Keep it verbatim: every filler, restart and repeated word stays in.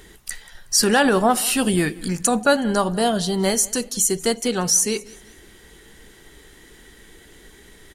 Cela le rend furieux, il tamponne Norbert Genest qui s'était élancé.